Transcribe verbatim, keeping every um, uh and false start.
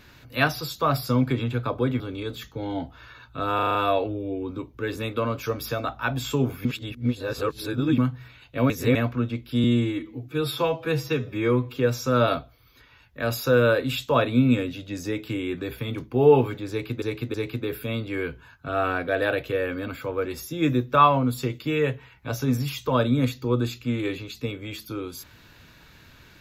Essa situação que a gente acabou de ver nos Estados Unidos com uh, o do presidente Donald Trump sendo absolvido de é um exemplo de que o pessoal percebeu que essa, essa historinha de dizer que defende o povo, dizer que, dizer que, dizer que defende a galera que é menos favorecida e tal, não sei o que, essas historinhas todas que a gente tem visto